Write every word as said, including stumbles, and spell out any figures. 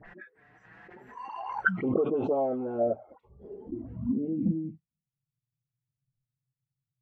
We'll put this on uh,